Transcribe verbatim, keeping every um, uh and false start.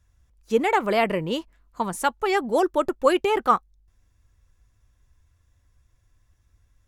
என்னடா விளையாடுற நீ? அவன் சப்பையா கோல் போட்டு போயிட்டே இருக்கான்.